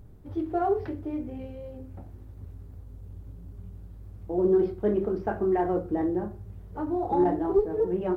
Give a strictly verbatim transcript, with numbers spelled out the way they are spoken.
Petit pas ou c'était des... Oh non, ils se prenaient comme ça, comme l'aéroplane, là. Ah bon, en couple? Oui, en